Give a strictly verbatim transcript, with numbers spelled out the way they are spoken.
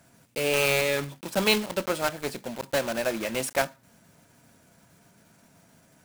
Eh, pues también otro personaje que se comporta de manera villanesca.